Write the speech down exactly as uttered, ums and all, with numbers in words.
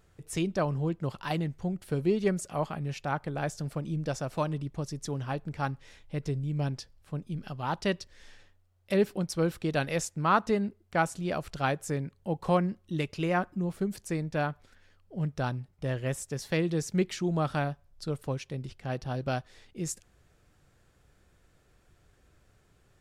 Zehnter und holt noch einen Punkt für Williams. Auch eine starke Leistung von ihm, dass er vorne die Position halten kann. Hätte niemand von ihm erwartet. elf und zwölf geht an Aston Martin, Gasly auf dreizehn, Ocon, Leclerc nur fünfzehnter und dann der Rest des Feldes. Mick Schumacher, zur Vollständigkeit halber, ist